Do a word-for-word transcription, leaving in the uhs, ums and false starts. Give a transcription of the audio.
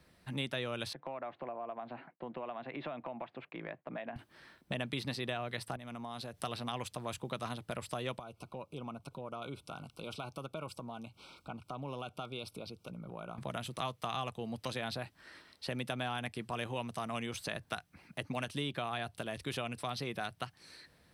niitä, joille se koodaus tulee olevansa, tuntuu olevan se isoin kompastuskivi, että meidän, meidän bisnesidea oikeastaan nimenomaan on se, että tällaisen alustan voisi kuka tahansa perustaa jopa että ko, ilman, että koodaa yhtään. Että jos lähdet täältä perustamaan, niin kannattaa mulle laittaa viestiä sitten, niin me voidaan, voidaan sut auttaa alkuun. Mutta tosiaan se, se, mitä me ainakin paljon huomataan, on just se, että, että monet liikaa ajattelee, että kyse on nyt vaan siitä, että